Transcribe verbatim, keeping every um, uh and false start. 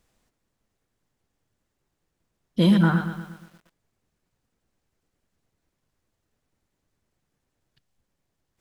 Vậy hả?